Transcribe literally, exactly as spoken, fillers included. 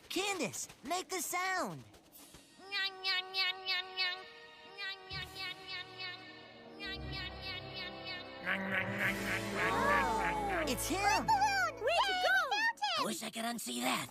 Candace, make the sound. It's him! Way to go! I wish I could unsee that.